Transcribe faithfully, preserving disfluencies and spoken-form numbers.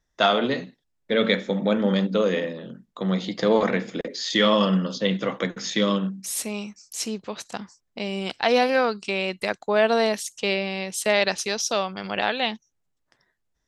estable, creo que fue un buen momento de, como dijiste vos, reflexión, no sé, introspección. Sí, sí, posta. Eh, ¿hay algo que te acuerdes que sea gracioso o memorable?